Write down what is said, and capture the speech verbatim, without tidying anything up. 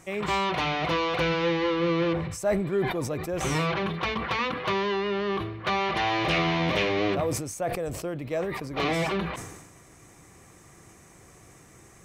Second group goes like this. That was the second and third together because it goes.